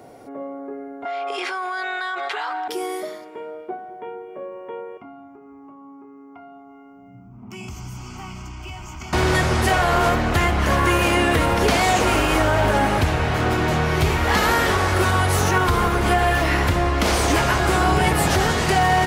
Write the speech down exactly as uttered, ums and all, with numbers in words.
Even when I'm broken.